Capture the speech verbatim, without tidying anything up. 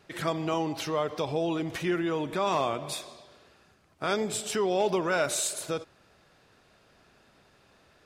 become known throughout the whole imperial guard and to all the rest that